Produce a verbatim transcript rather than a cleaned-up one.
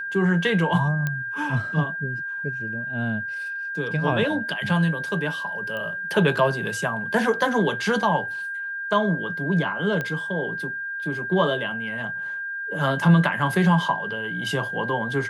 就是这种。啊啊，也是个指路，嗯，对，我没有挺好的。赶上那种特别好的、特别高级的项目，但是但是我知道，当我读研了之后，就就是过了两年啊，呃，他们赶上非常好的一些活动，就是